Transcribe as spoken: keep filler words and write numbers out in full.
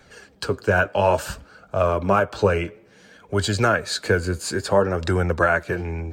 took that off uh, my plate, which is nice because it's it's hard enough doing the bracket and